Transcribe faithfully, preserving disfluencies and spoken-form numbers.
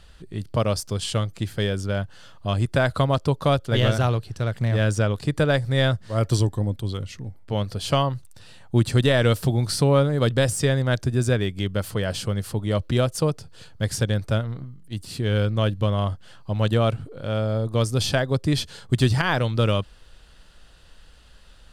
így parasztosan kifejezve a hitelkamatokat. Jelzálog hiteleknél. Jelzálog hiteleknél. Változó kamatozású. Pontosan. Úgyhogy erről fogunk szólni, vagy beszélni, mert hogy ez eléggé befolyásolni fogja a piacot, meg szerintem így ö, nagyban a, a magyar ö, gazdaságot is. Úgyhogy három darab